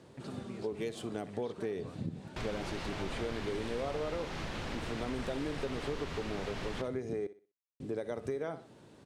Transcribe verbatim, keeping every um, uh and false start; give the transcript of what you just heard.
porque es un aporte que a las instituciones le viene bárbaro y fundamentalmente nosotros como responsables de, de la cartera